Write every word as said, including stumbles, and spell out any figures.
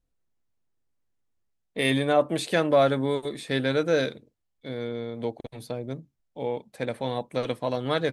Elini atmışken bari bu şeylere de e, dokunsaydın. O telefon hatları falan var ya